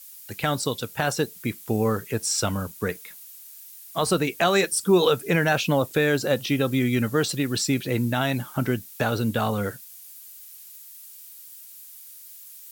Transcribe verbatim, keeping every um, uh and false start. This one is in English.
the council to pass it before its summer break. Also, the Elliott School of International Affairs at G W University received a nine hundred thousand dollars